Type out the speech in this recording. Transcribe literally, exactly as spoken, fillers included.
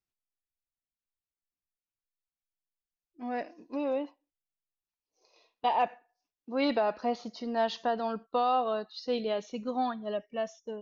Ouais, oui, oui. Bah, ap- oui, bah après, si tu nages pas dans le port, euh, tu sais, il est assez grand. Il y a la place de,